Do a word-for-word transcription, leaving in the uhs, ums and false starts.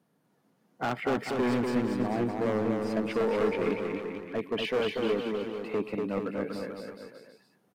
After experiencing mind-blowing sensual orgy, Ike was sure he had taken an overdose.